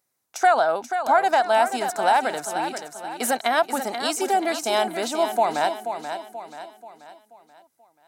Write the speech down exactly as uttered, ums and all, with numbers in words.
Trello, Trello, part of Atlassian's Collaborative Suite, is an app with an easy-to-understand visual format